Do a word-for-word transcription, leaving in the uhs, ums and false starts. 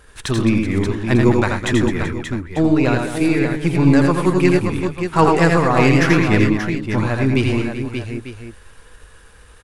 to leave you and go back to you. Only I fear he will never forgive me, however I entreat him for having behaved.